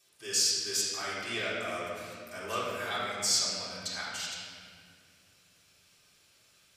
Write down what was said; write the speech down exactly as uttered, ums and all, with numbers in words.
This, this idea of, I love having someone attached.